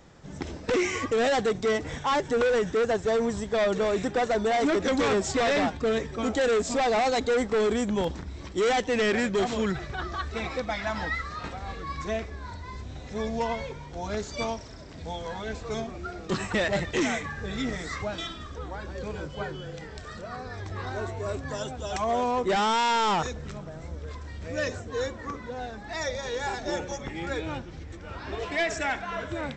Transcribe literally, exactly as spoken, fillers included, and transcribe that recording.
Imagínate que antes no le interesa si hay música o no. Y tu casa mira que tú quieres suaga. Tú quieres suaga, vas a querer con ritmo. Y ella tiene ritmo full. ¿Qué, qué bailamos? Jack, fútbol, o esto, o esto. Elige cuál. Todo cuál. Oh, ya. Hey, hey, hey, hey,